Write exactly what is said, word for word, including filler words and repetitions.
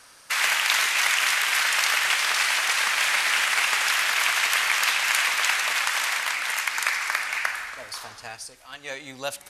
That was fantastic. Anya, you left